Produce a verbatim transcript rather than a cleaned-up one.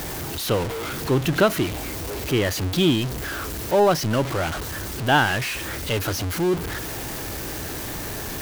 So go to coffee, K as in key, O as in opera, dash, F as in food,